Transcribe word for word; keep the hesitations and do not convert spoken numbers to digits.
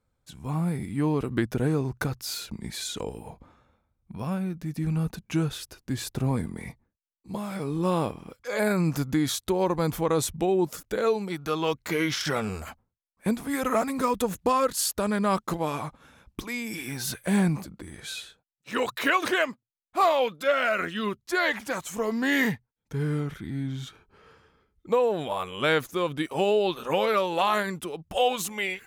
Why, your betrayal cuts me so. Why did you not just destroy me? My love, end this torment for us both. Tell me the location. And we're running out of parts, Tanenaqua. Please end this. You killed him? How dare you take that from me? There is no one left of the old royal line to oppose me.